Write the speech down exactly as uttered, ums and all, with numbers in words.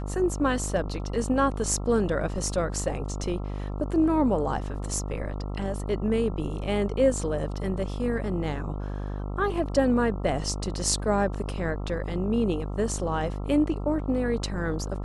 since my subject is not the splendor of historic sanctity, but the normal life of the spirit, as it may be and is lived in the here and now, I have done my best to describe the character and meaning of this life in the ordinary terms of